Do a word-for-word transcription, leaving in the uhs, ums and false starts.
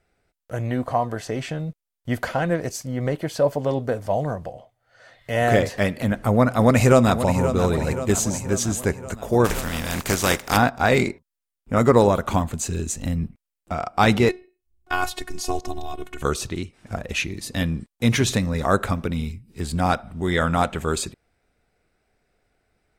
a new conversation, you've kind of, it's, you make yourself a little bit vulnerable. And, okay, and, and I want I want to hit on that vulnerability. On that, like this is this is the, the core of it for me, man. Because like I, I, you know, I go to a lot of conferences, and uh, I get asked to consult on a lot of diversity uh, issues. And interestingly, our company is not. We are not diversity.